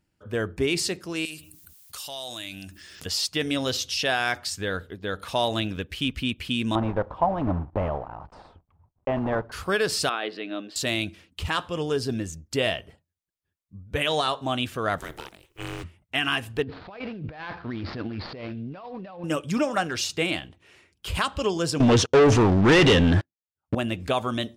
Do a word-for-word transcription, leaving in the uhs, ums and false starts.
they're basically calling the stimulus checks, they're they're calling the P P P money, they're calling them bailouts. And they're criticizing them, saying capitalism is dead. Bailout money for everybody. And I've been fighting back recently saying, no, no, no, you don't understand. Capitalism was overridden when the government